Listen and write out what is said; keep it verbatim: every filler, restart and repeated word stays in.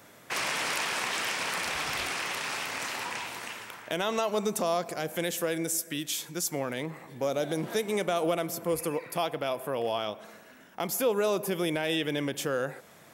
And I'm not one to talk. I finished writing this speech this morning, but I've been thinking about what I'm supposed to talk about for a while. I'm still relatively naive and immature.